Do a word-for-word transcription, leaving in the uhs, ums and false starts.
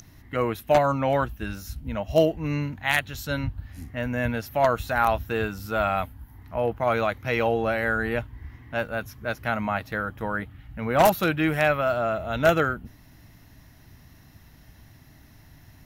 go as far north as, you know, Holton, Atchison, and then as far south as uh, oh, probably like Paola area. That, that's that's kind of my territory. And we also do have a, a, another